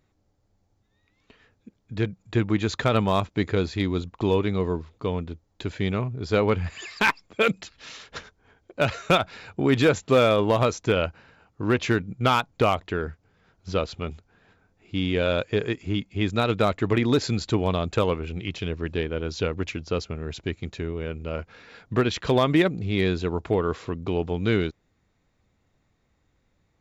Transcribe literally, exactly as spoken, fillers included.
Did did we just cut him off because he was gloating over going to Tofino? Is that what happened? We just uh, lost uh, Richard, not Doctor Zussman. He uh, he he's not a doctor, but he listens to one on television each and every day. That is uh, Richard Zussman we're speaking to in uh, British Columbia. He is a reporter for Global News.